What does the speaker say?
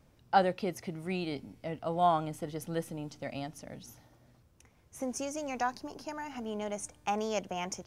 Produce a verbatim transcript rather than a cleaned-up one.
other kids could read it along instead of just listening to their answers. Since using your document camera, have you noticed any advantages